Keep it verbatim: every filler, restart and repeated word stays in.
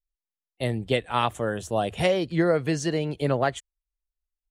and get offers like, hey, you're a visiting intellectual